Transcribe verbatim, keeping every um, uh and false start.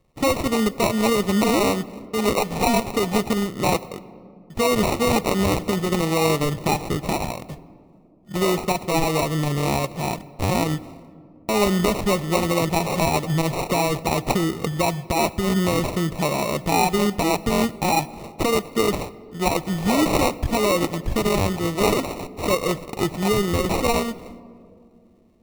posting the button here is a man in your advanced so you can like go to sleep and most things are going to roll over and faster time. Really special I log in on your iPad. Um, oh, and this was one of the ones I had most stars by two. The Boppy Motion Pillow. Bobby, Boppy, uh, so it's this like U-shaped pillow that you put around your waist. So if, if you're in motion,